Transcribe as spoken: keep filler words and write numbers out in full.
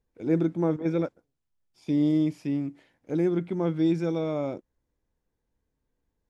Eu lembro que uma vez ela. Sim, sim. Eu lembro que uma vez ela